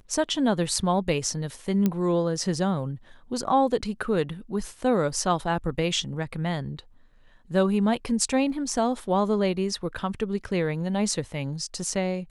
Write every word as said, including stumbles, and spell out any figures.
Such another small basin of thin gruel as his own was all that he could, with thorough self-approbation, recommend, though he might constrain himself while the ladies were comfortably clearing the nicer things to say,